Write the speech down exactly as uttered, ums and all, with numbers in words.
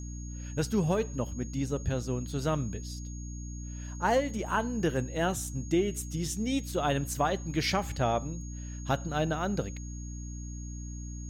dass du heute noch mit dieser Person zusammen bist. All die anderen ersten Dates, die es nie zu einem zweiten geschafft haben, hatten eine andere.